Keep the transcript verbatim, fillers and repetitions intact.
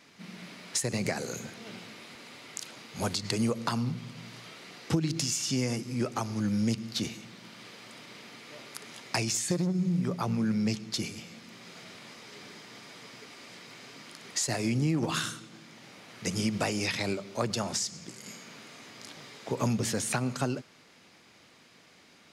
Sénégal moo di dañu am politiciens yu amul métier ay sëriñ yu amul métier saa yu ñuy wax dañuy bàyyi xel audience bi ku ëmb sa sànqal